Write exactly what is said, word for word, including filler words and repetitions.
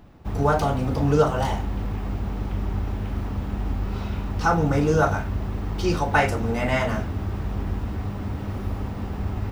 กูว่าตอนนี้มันต้องเลือกแล้วแหละถ้ามึงไม่เลือกอ่ะพี่เขาไปจากมึงแน่ๆนะ